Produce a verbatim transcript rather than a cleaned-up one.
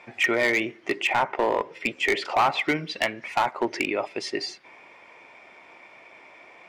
sanctuary, the chapel features classrooms and faculty offices.